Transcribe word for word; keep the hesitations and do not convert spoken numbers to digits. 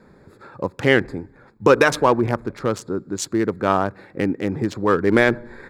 of parenting. But that's why we have to trust the, the Spirit of God and, and His Word. Amen.